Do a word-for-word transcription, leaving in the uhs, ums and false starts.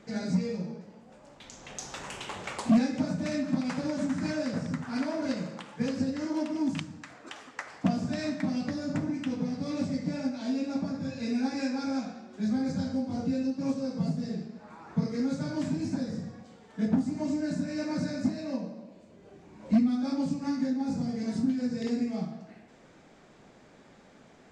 al cielo. Y hay pastel para todos ustedes, a nombre del señor Hugo Cruz. Pastel para todo el público, para todos los que quieran. Ahí en la parte, en el área de barra, les van a estar compartiendo un trozo de pastel. Porque no estamos tristes. Le pusimos una estrella más al cielo. Y mandamos un ángel más para que nos cuide desde ahí arriba.